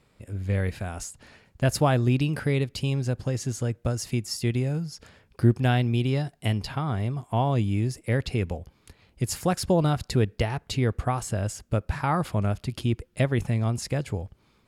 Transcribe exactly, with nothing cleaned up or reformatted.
very fast. That's why leading creative teams at places like BuzzFeed Studios, Group nine Media, and Time all use Airtable. It's flexible enough to adapt to your process, but powerful enough to keep everything on schedule.